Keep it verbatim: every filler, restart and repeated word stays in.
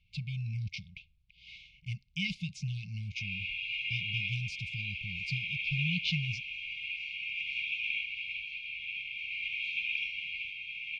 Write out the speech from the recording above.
to be nurtured. And if it's not nurtured, it begins to fall apart. So a connection is